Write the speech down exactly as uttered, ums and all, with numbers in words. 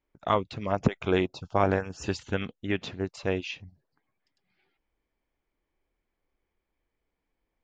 automatically to Valence system utilization.